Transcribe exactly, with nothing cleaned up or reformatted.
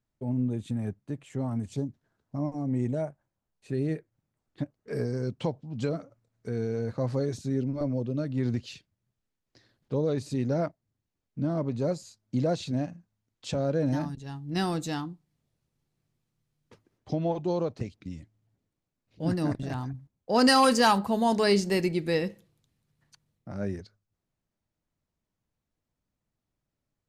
Onun da içine ettik. Şu an için tamamıyla şeyi e, topluca e, kafayı sıyırma moduna girdik. Dolayısıyla ne yapacağız? İlaç ne? Çare Ne ne? hocam? Ne hocam? Pomodoro tekniği. O ne hocam? O ne hocam? Komodo ejderi gibi. Hayır.